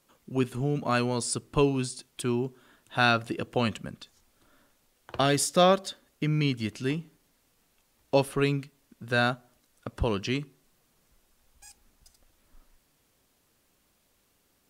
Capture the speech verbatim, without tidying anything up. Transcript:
with whom I was supposed to have the appointment. I start immediately offering the apology.